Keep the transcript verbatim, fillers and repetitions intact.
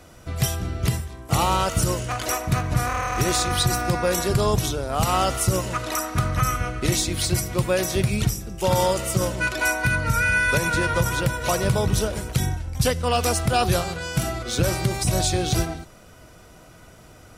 A co, jeśli wszystko będzie dobrze? A co, jeśli wszystko będzie git? Bo co, będzie dobrze, panie Bobrze? Czekolada sprawia, że znów chce się żyć.